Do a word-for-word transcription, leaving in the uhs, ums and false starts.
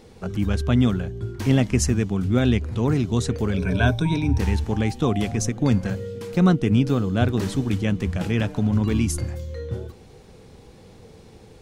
narrativa española, en la que se devolvió al lector el goce por el relato y el interés por la historia que se cuenta, que ha mantenido a lo largo de su brillante carrera como novelista.